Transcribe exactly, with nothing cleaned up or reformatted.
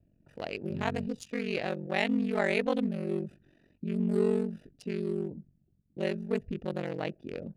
flight. We have a history of when you are able to move, you move to live with people that are like you.